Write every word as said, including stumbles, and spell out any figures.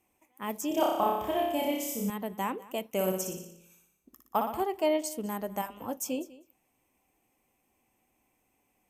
आज अठारह कैरेट सुनार दाम केते अछि? अठारह कैरेट सुनार दाम अछि